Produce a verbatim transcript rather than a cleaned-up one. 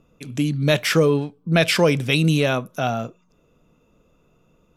the Metro Metroidvania uh,